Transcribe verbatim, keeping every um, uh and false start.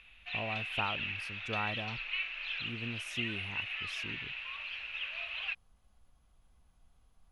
All our fountains have dried up, even the sea hath receded.